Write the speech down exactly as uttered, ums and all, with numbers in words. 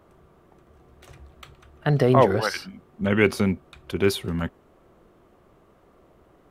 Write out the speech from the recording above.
And dangerous. Oh, wait. Maybe it's into this room.